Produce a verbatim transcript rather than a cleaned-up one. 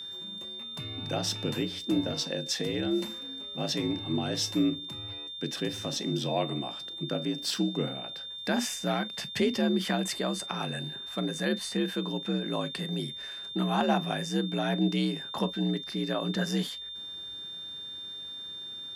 Das Berichten, das Erzählen, was ihn am meisten betrifft, was ihm Sorge macht. Und da wird zugehört. Das sagt Peter Michalski aus Ahlen von der Selbsthilfegruppe Leukämie. Normalerweise bleiben die Gruppenmitglieder unter sich.